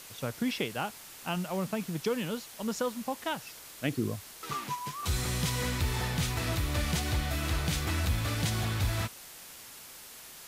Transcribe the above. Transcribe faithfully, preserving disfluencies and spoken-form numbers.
So I appreciate that. And I want to thank you for joining us on the Salesman Podcast. Thank you, Will.